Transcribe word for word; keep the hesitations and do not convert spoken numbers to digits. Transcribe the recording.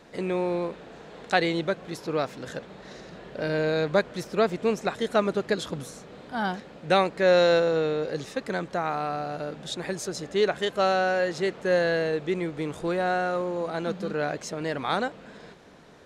انه قاريني باك بليس تروا في الاخر. أه باك بليس تروا في تونس الحقيقه ما توكلش خبز. اه دونك أه الفكره نتاع باش نحل السوسيتي الحقيقه جات بيني وبين خويا وانا تر اكسيونير معانا.